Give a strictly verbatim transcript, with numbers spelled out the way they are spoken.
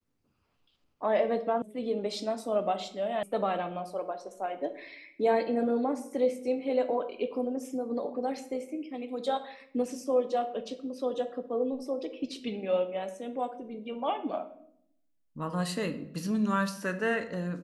Ay evet, ben de yirmi beşinden sonra başlıyor. Yani de bayramdan sonra başlasaydı. Yani inanılmaz stresliyim. Hele o ekonomi sınavına o kadar stresliyim ki hani hoca nasıl soracak, açık mı soracak, kapalı mı soracak hiç bilmiyorum yani. Senin bu hakta bilgin var mı? Valla şey bizim üniversitede